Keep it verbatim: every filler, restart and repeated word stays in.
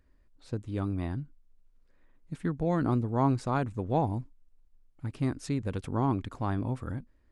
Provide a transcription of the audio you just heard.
said the young man. "If you're born on the wrong side of the wall, I can't see that it's wrong to climb over it."